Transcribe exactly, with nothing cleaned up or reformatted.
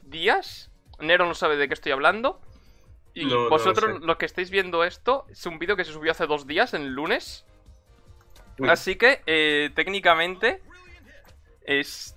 días. Nero no sabe de qué estoy hablando. Y no, vosotros, no lo, lo que estáis viendo esto, es un vídeo que se subió hace dos días, el lunes. Uy. Así que, eh, técnicamente, es